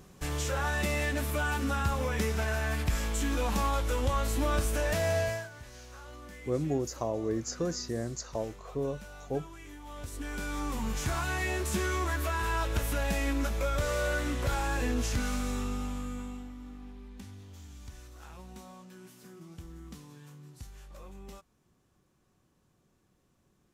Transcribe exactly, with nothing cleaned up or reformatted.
Trying to find my way back to the heart that once was there. 文母草为车前草科红。